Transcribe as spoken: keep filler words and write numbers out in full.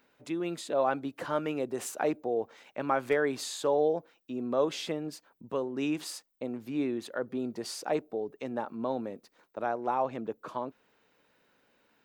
Doing so, I'm becoming a disciple, and my very soul, emotions, beliefs, and views are being discipled in that moment that I allow him to conquer.